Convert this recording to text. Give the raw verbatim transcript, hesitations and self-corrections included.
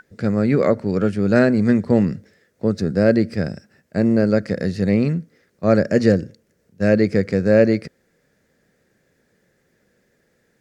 كما يؤك رجلان منكم قلت ذلك أن لك أجرين قال أجل ذلك كذلك